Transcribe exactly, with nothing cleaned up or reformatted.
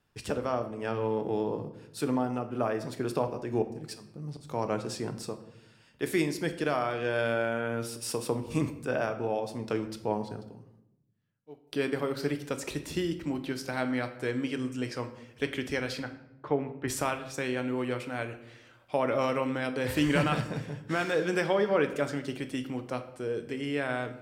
lyckade värvningar och, och Suleiman Abdullahi som skulle startat igår till exempel, men som skadade sig sent. Så det finns mycket där eh, så, som inte är bra, som inte har gjorts bra de senaste åren. Och eh, det har ju också riktats kritik mot just det här med att eh, Mild liksom rekryterar sina kompisar, säger jag nu, och gör sån här har öron med fingrarna. men, men det har ju varit ganska mycket kritik mot att eh, det är